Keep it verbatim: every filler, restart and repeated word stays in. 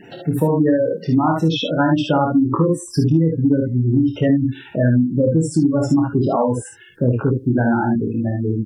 Bevor wir thematisch reinstarten, kurz zu dir, für die Leute, die dich nicht kennen. Ähm, wer bist du, was macht dich aus? Vielleicht kurz die kleine Einblick in dein Leben.